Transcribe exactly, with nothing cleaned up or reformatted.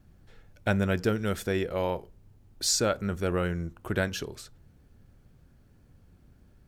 And then I don't know if they are certain of their own credentials.